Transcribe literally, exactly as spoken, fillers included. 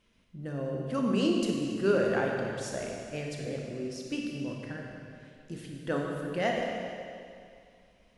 "No, you'll mean to be good, I dare say," answered Aunt Louise, speaking more kindly, "if you don't forget it."